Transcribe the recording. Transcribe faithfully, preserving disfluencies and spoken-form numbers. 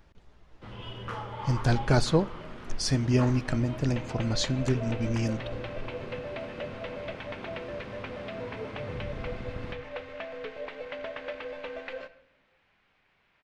En tal caso, se envía únicamente la información del movimiento.